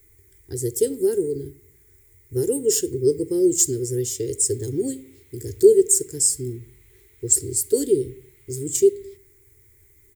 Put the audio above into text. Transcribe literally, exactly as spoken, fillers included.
А затем ворона. Воробушек благополучно возвращается домой и готовится ко сну. После истории звучит